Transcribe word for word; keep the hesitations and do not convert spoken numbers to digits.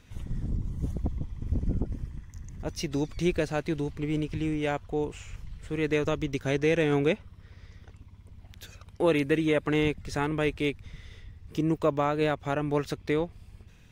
अच्छी धूप ठीक है साथियों, धूप भी निकली हुई है, आपको सूर्य देवता भी दिखाई दे रहे होंगे। और इधर ये अपने किसान भाई के किन्नू का बाग या फार्म बोल सकते हो।